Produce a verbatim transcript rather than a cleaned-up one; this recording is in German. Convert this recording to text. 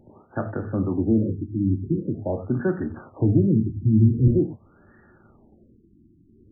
Ich habe das schon so gesehen, als ich in die Kirche brauche. Stimmt wirklich. Verwirrend ist in sich.